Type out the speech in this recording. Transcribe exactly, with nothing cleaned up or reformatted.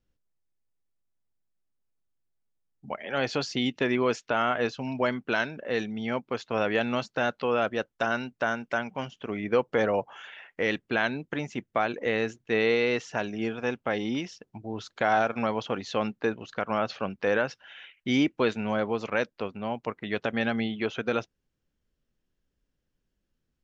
Bueno, eso sí, te digo, está, es un buen plan. El mío, pues todavía no está todavía tan, tan, tan construido, pero el plan principal es de salir del país, buscar nuevos horizontes, buscar nuevas fronteras y pues nuevos retos, ¿no? Porque yo también a mí, yo soy de las